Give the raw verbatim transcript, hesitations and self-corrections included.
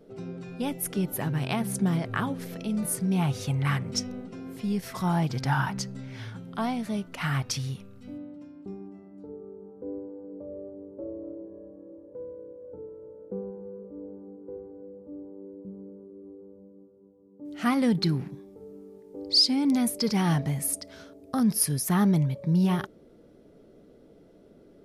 Jetzt geht's aber erstmal auf ins Märchenland. Viel Freude dort. Eure Kathi. Hallo du. Schön, dass du da bist und zusammen mit mir